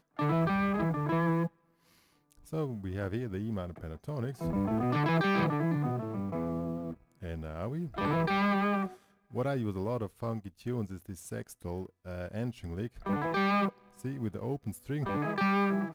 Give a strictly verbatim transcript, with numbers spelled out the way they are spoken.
So we have here the E minor pentatonics. And now we... What I use a lot of funky tunes is this sextile uh, N string lick. See, with the open string.